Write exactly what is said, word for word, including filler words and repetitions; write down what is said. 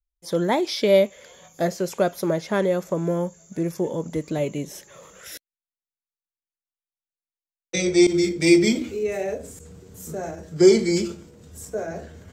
So like, share, and subscribe to my channel for more beautiful updates like this. Hey, baby, baby. Yes, sir. Baby. Sir.